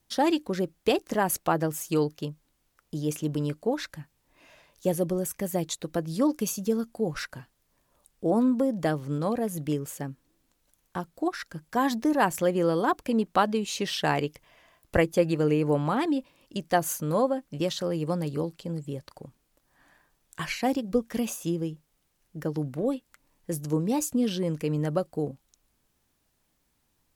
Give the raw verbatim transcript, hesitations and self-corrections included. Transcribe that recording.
Шарик уже пять раз падал с елки. И если бы не кошка, я забыла сказать, что под елкой сидела кошка, он бы давно разбился. А кошка каждый раз ловила лапками падающий шарик, протягивала его маме, и та снова вешала его на елкину ветку. А шарик был красивый, голубой, с двумя снежинками на боку.